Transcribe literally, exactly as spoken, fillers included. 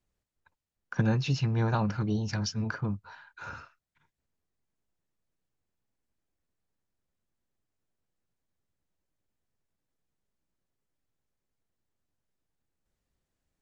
可能剧情没有让我特别印象深刻。